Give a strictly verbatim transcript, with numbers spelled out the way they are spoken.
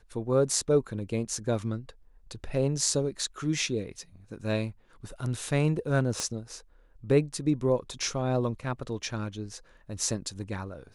for words spoken against the government, to pains so excruciating that they, with unfeigned earnestness, begged to be brought to trial on capital charges and sent to the gallows.